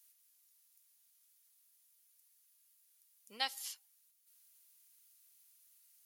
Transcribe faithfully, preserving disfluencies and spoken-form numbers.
neuf.